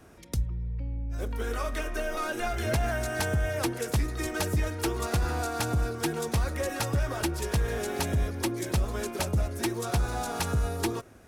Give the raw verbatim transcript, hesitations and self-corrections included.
Espero que te vaya bien, aunque sin ti me siento mal. Menos mal que yo me marché, porque no me trataste igual.